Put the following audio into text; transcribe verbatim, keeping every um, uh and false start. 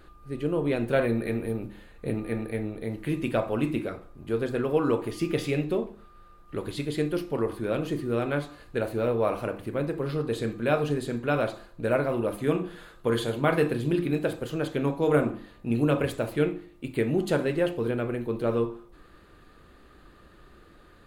Es decir, yo no voy a entrar en, en, en, en, en, en crítica política. Yo, desde luego, lo que sí que siento, lo que sí que siento es por los ciudadanos y ciudadanas de la ciudad de Guadalajara, principalmente por esos desempleados y desempleadas de larga duración, por esas más de tres mil quinientas personas que no cobran ninguna prestación y que muchas de ellas podrían haber encontrado